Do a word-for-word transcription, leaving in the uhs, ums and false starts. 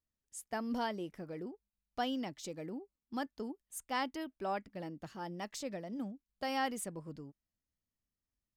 ಸ್ತಂಭಾಲೇಖಗಳು, pi ನಕ್ಷೆಗಳು ಮತ್ತು scatter ಪ್ಲಾಟ್‌ಗಳಂತಹ ನಕ್ಷೆಗಳನ್ನು ತಯಾರಿಸಬಹುದು.